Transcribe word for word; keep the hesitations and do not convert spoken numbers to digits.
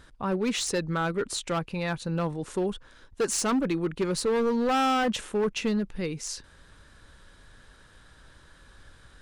"I wish," said Margaret, striking out a novel thought, "that somebody would give us all a large fortune apiece."